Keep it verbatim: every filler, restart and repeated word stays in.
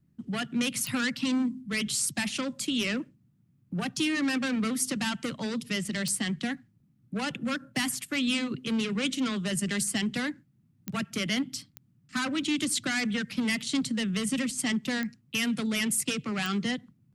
What makes Hurricane Ridge special to you? What do you remember most about the old visitor center? What worked best for you in the original visitor center? What didn't? How would you describe your connection to the visitor center and the landscape around it?